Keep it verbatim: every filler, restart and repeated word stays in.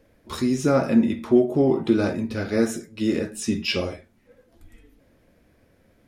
Priza en epoko de la interes-geedziĝoj.